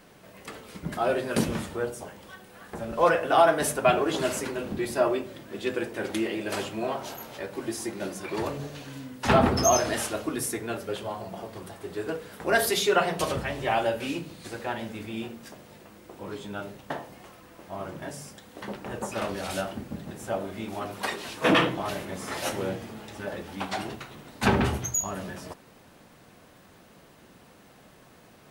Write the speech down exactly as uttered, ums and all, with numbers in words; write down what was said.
هاي اوريجينال شنو سكوير صحيح. الار ام اس تبع الاوريجينال سيجنال بده يساوي الجذر التربيعي لمجموع كل السيجنالز هدول. باخذ الار ام اس لكل السيجنالز بجمعهم بحطهم تحت الجذر، ونفس الشيء راح ينطبق عندي على في، اذا كان عندي في اوريجينال ار ام اس تساوي على تساوي في واحد ار ام اس سكوير زائد في اثنين ار ام اس.